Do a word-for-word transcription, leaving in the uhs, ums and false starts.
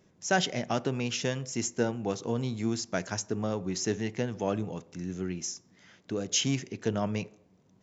Such an automation system was only used by customer with significant volume of deliveries to achieve economic